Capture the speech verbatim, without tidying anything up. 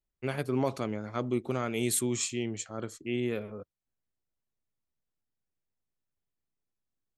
من ناحية المطعم يعني حابه يكون عن ايه، سوشي مش عارف ايه.